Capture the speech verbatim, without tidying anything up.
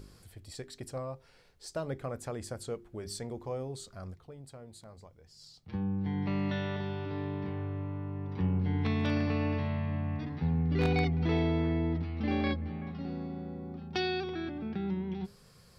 the fifty-six guitar. Standard kind of telly setup with single coils, and the clean tone sounds like this.